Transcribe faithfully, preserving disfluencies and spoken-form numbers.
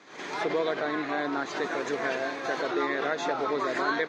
सुबह का टाइम है, नाश्ते का जो है क्या कहते हैं रश है बहुत ज़्यादा।